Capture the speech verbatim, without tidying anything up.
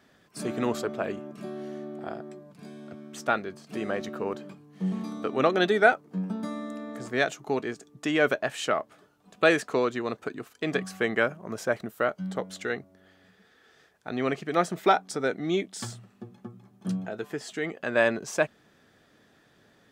So you can also play uh, a standard D major chord. But we're not going to do that, because the actual chord is D over F sharp. To play this chord, you want to put your index finger on the second fret, top string, and you want to keep it nice and flat so that it mutes uh, the fifth string, and then second.